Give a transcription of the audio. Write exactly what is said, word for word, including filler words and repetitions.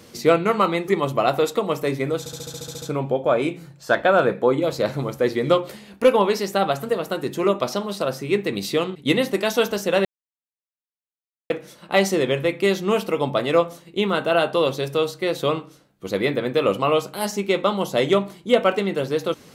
Normalmente unos balazos, como estáis viendo, son un poco ahí sacada de polla, o sea, como estáis viendo. Pero como veis está bastante, bastante chulo. Pasamos a la siguiente misión. Y en este caso esta será de a ese de verde, que es nuestro compañero, y matar a todos estos que son, pues evidentemente, los malos. Así que vamos a ello. Y aparte, mientras de estos